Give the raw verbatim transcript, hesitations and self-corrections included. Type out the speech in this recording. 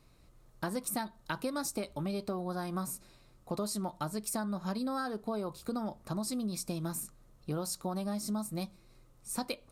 あずきさん、明けましておめでとうございます。今年もあずきさんの張りのある声を聞くのを楽しみにしています。よろしくお願いしますね。さて、